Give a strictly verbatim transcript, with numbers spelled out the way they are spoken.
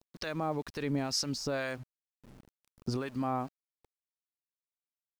téma, o kterým já jsem se s lidma